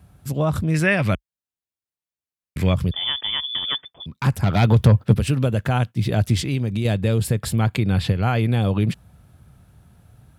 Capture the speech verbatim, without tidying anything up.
לברוח מזה, אבל... לברוח מזה. את הרג אותו, ופשוט בדקה ה-תשעים הגיע דאוס אקס מאקינה שלה, הנה ההורים...